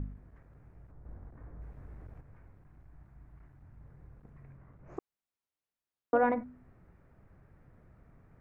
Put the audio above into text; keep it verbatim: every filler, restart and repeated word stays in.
ધોરણ